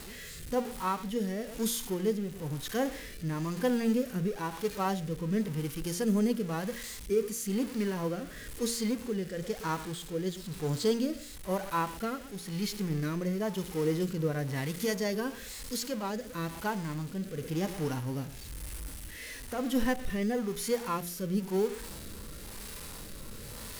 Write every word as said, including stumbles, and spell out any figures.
तब आप जो है उस कॉलेज में पहुंचकर नामांकन लेंगे। अभी आपके पास डॉक्यूमेंट वेरिफिकेशन होने के बाद एक स्लिप मिला होगा, उस स्लिप को लेकर के आप उस कॉलेज में पहुंचेंगे और आपका उस लिस्ट में नाम रहेगा जो कॉलेजों के द्वारा जारी किया जाएगा। उसके बाद आपका नामांकन प्रक्रिया पूरा होगा। तब जो है फाइनल रूप से आप सभी को